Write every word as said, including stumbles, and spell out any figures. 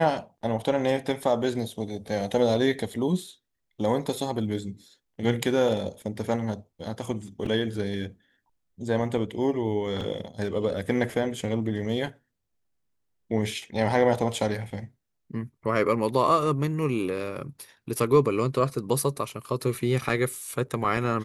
انا مقتنع ان هي تنفع بيزنس وتعتمد عليه كفلوس لو انت صاحب البيزنس. غير كده فانت فعلا هت- هتاخد قليل زي زي ما انت بتقول، وهيبقى بقى اكنك فاهم شغال باليومية، ومش يعني حاجة ما يعتمدش عليها، فاهم. مم. وهيبقى الموضوع اقرب منه ل... لتجربه، اللي هو انت رايح تتبسط عشان خاطر في حاجه في حته معينه